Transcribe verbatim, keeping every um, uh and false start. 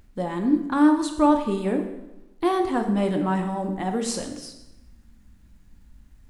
Then I was brought here and have made it my home ever since.